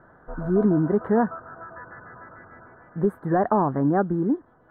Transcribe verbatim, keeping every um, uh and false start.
gir mindre kø. Hvis du er avhengig av bilen,